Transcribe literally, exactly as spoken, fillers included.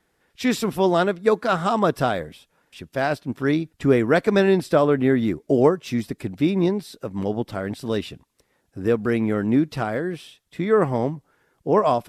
Choose from a full line of Yokohama tires. Ship fast and free to a recommended installer near you, or choose the convenience of mobile tire installation. They'll bring your new tires to your home or office